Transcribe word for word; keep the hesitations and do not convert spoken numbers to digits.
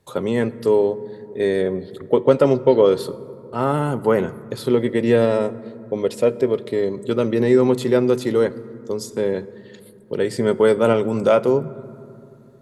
Alojamiento, eh, cu- cuéntame un poco de eso. Ah, bueno, eso es lo que quería conversarte porque yo también he ido mochileando a Chiloé. Entonces, por ahí si me puedes dar algún dato.